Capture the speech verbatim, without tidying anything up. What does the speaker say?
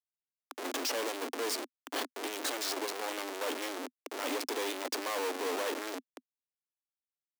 control them in prison. Being conscious of what's going on right now. Not yesterday, not tomorrow, but right now.